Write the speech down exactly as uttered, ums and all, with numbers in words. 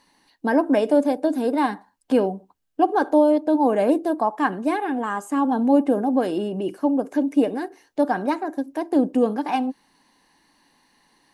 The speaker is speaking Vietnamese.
Mà lúc đấy tôi thấy tôi thấy là kiểu lúc mà tôi tôi ngồi đấy tôi có cảm giác rằng là sao mà môi trường nó bị bị không được thân thiện á. Tôi cảm giác là cái, cái từ trường các em